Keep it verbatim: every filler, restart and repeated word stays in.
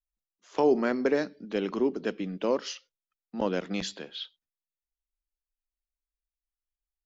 Fou membre del grup de pintors modernistes.